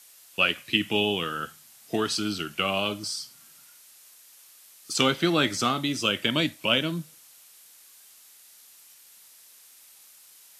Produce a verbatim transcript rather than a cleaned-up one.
like people or horses or dogs. So I feel like zombies, like, they might bite them,